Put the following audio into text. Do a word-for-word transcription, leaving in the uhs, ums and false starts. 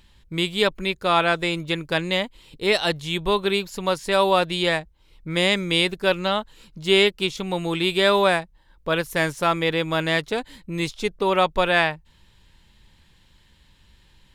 मिगी अपनी कारा दे इंजन कन्नै एह् अजीबो-गरीब समस्या होआ दी ऐ। में मेद करनां जे एह् किश ममूली गै होऐ, पर सैंसा मेरे मनै च निश्चत तौरा पर है।